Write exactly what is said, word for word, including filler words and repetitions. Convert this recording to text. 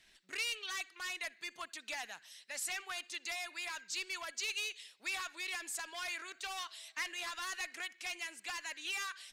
Bring like-minded people together. The same way today we have Jimmy Wajigi, we have William Samoei Ruto, and we have other great Kenyans gathered here.